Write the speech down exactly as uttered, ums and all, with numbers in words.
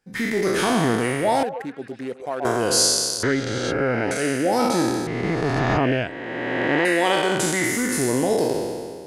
people to come here. They wanted people to be a part of this great experiment. They wanted, and they wanted them to be fruitful and multiple.